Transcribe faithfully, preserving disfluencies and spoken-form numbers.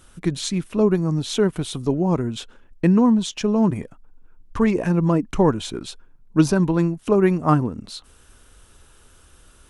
we could see floating on the surface of the waters enormous chelonia, pre-Adamite tortoises, resembling floating islands.